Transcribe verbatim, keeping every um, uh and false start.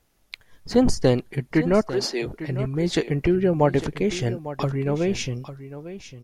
Since then it did not receive any major interior modification or renovation.